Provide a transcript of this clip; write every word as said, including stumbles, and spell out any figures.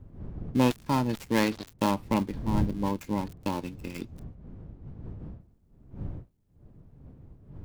Most college races start from behind the motorized starting gate.